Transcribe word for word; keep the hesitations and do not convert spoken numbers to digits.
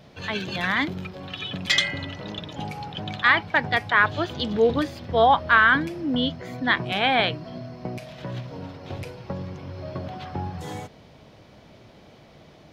Ayan. At pagkatapos, ibuhos po ang mix na egg.